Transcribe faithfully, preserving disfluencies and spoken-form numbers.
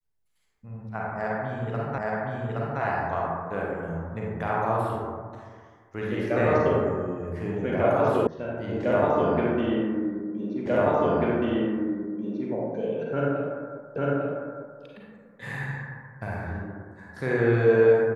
อืมอ่ะแอปมีตั้งแต่มีตั้งแต่ก่อนเกิดเลยหนึ่งเก้าเก้าศูนย์ หนึ่ง release เก้า เก้า date ศูนย์คือคือหนึ่งเก้าหนึ่งเก้าเก้าศูนย์ใช่ปีหนึ่งเก้าเก้าที่ออกมาศูนย์คือปีปีที่ที่ออกมาคือปีปีที่ผมเกิด อ่า อืมคือ